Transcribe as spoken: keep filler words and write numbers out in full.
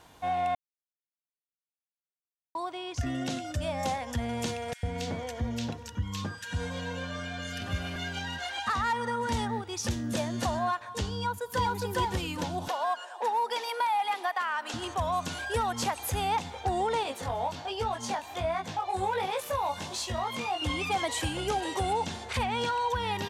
去用过，还要为你